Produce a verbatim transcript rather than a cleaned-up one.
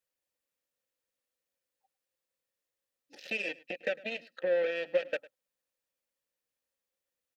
Sì, ti capisco e guarda